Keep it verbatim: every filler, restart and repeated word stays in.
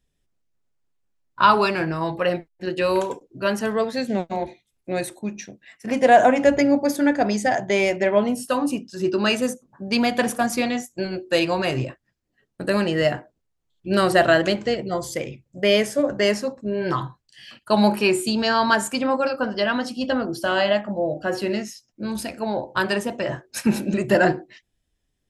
Ah, bueno, no, por ejemplo, yo Guns N' Roses no, no escucho. O sea, literal, ahorita tengo puesto una camisa de, de Rolling Stones y tú- si tú me dices, dime tres canciones, mm, te digo media. No tengo ni idea. No, o sea, realmente no sé. De eso, de eso, no. Como que sí me va más. Es que yo me acuerdo cuando yo era más chiquita me gustaba, era como canciones, no sé, como Andrés Cepeda, literal.